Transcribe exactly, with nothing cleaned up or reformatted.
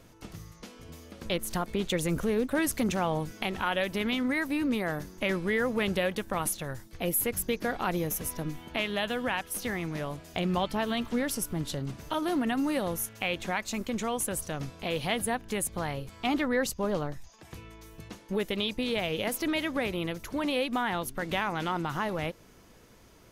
Its top features include cruise control, an auto-dimming rearview mirror, a rear window defroster, a six-speaker audio system, a leather-wrapped steering wheel, a multi-link rear suspension, aluminum wheels, a traction control system, a heads-up display, and a rear spoiler. With an E P A estimated rating of twenty-eight miles per gallon on the highway,